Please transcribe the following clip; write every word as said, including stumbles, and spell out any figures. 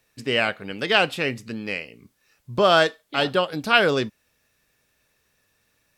the acronym. They got to change the name. But yeah. I don't entirely.